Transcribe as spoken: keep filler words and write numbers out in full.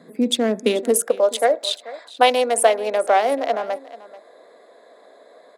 Future of the Episcopal Church. My name is Eileen O'Brien, and I'm a